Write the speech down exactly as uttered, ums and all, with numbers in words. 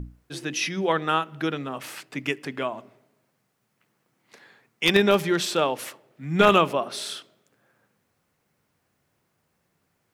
is that you are not good enough to get to God. In and of yourself, none of us